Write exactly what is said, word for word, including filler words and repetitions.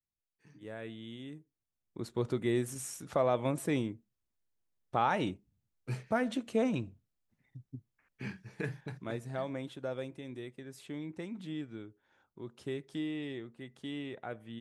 E aí os portugueses falavam assim: pai? Pai de quem? Mas realmente dava a entender que eles tinham entendido o que que, o que que havia